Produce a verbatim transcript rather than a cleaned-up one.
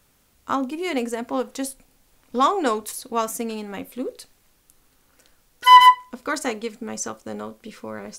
I'll give you an example of just long notes while singing in my flute. Of course, I give myself the note before I